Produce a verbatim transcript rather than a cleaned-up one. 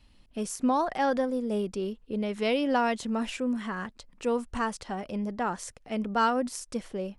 A small elderly lady in a very large mushroom hat drove past her in the dusk and bowed stiffly.